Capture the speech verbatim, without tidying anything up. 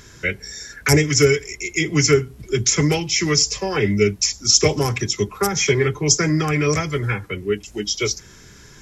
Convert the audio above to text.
And it was a it was a, a tumultuous time. The, the stock markets were crashing, and of course then nine eleven happened, which which just